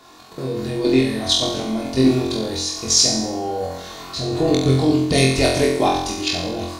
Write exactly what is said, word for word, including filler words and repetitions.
Devo dire che la squadra ha mantenuto e, e siamo, siamo comunque contenti a tre quarti, diciamo.